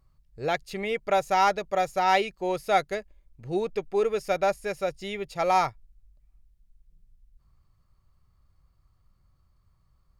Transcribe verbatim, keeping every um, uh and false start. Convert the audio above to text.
लक्ष्मी प्रसाद प्रसाइ कोषक भूतपूर्व सदस्य सचिव छलाह।